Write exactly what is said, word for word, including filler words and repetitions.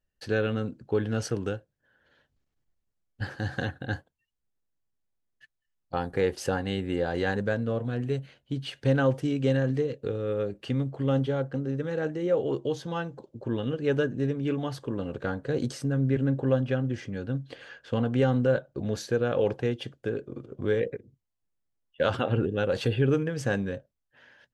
Muslera'nın golü nasıldı? Kanka efsaneydi ya. Yani ben normalde hiç penaltıyı genelde e, kimin kullanacağı hakkında dedim herhalde ya O- Osman kullanır ya da dedim Yılmaz kullanır kanka. İkisinden birinin kullanacağını düşünüyordum. Sonra bir anda Muslera ortaya çıktı ve çağırdılar. Şaşırdın değil mi sen de?